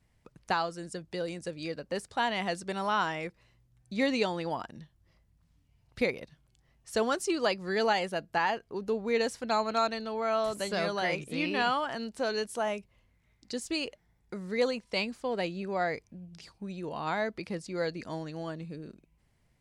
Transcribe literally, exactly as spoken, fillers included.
thousands of billions of years that this planet has been alive, you're the only one. Period. So once you like realize that that the weirdest phenomenon in the world, then so you're like, crazy. You know, and so it's like, just be really thankful that you are who you are, because you are the only one who